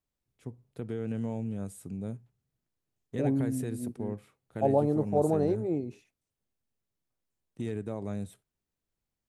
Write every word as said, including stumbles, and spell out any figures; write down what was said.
Çok da bir önemi olmuyor aslında. Yine Oy. Kayserispor kaleci Alanya'nın forma formasıyla. neymiş? Diğeri de Alanyaspor.